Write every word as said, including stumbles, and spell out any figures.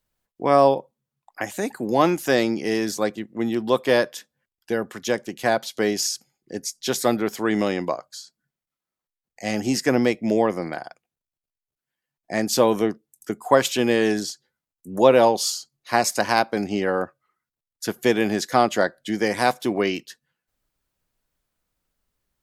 Well, I think one thing is like you- when you look at their projected cap space, it's just under three million bucks, and he's going to make more than that. And so the the question is, what else has to happen here to fit in his contract? Do they have to wait